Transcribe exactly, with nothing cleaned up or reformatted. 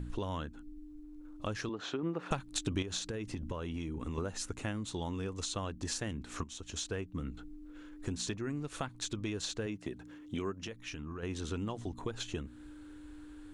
Flide. I shall assume the facts to be as stated by you unless the counsel on the other side dissent from such a statement. Considering the facts to be as stated, your objection raises a novel question.